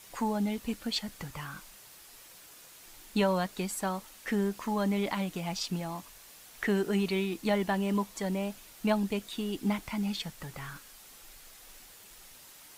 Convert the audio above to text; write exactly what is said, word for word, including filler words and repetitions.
구원을 베푸셨도다. 여호와께서 그 구원을 알게 하시며 그 의를 열방의 목전에 명백히 나타내셨도다.